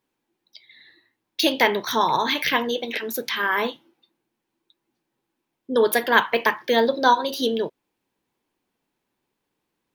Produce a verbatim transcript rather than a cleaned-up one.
เพียงแต่หนูขอให้ครั้งนี้เป็นครั้งสุดท้าย หนูจะกลับไปตักเตือนลูกน้องในทีมหนู